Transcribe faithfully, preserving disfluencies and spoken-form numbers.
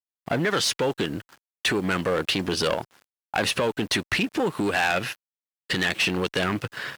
I've never spoken to a member of Team Brazil. I've spoken to people who have connection with them, but,